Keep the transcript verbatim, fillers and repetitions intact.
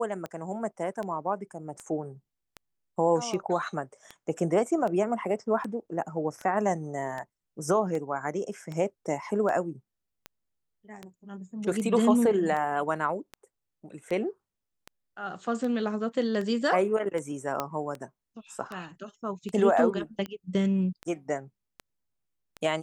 هو لما كانوا هما التلاتة مع بعض كان مدفون، هو اه وشيكو واحمد. لكن دلوقتي ما بيعمل حاجات لوحده، لا هو فعلا آه، ظاهر وعليه افيهات حلوه قوي. لا لا انا بحبه شفتي له جدا فاصل و... آه، ونعود الفيلم؟ آه فاصل من اللحظات اللذيذة. ايوه اللذيذه، اه هو ده. تحفة صح، تحفة حلوه وفكرته قوي جامدة جدا. جدا. يعني